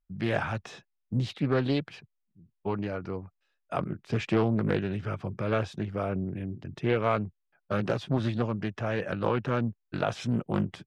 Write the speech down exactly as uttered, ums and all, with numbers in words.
Wer hat nicht überlebt? Wurden ja also ähm, Zerstörungen gemeldet, nicht wahr, vom Palast, nicht wahr, in, in Teheran. Äh, das muss ich noch im Detail erläutern lassen und